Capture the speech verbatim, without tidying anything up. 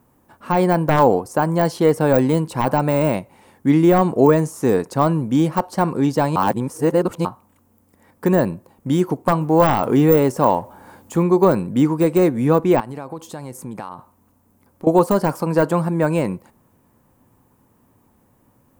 하이난다오 산야시에서 열린 좌담회에 윌리엄 오웬스 전 미 합참의장이 아림스레도시니 그는 미 국방부와 의회에서 중국은 미국에게 위협이 아니라고 주장했습니다. 보고서 작성자 중 한 명인